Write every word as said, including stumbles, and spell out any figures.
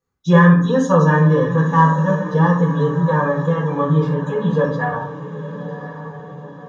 جمعی سازنده تا تغییرات جهت بهبود عملکرد مالی شرکت ایجاد شود.